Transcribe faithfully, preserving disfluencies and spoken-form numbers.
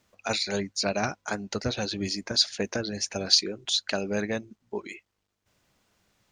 es realitzarà en totes les visites fetes a instal·lacions que alberguen boví.